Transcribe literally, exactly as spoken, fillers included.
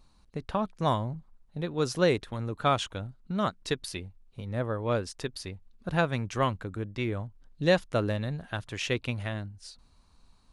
They talked long, and it was late when Lukashka, not tipsy, he never was tipsy, but having drunk a good deal, left Olenin after shaking hands.